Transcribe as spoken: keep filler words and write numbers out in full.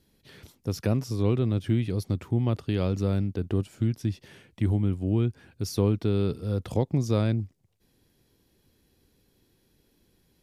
Das Ganze sollte natürlich aus Naturmaterial sein, denn dort fühlt sich die Hummel wohl. Es sollte äh, trocken sein.